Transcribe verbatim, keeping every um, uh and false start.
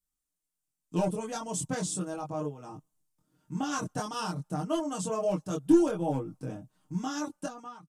Lo troviamo spesso nella parola. Marta, Marta, non una sola volta, due volte. Marta, Marta.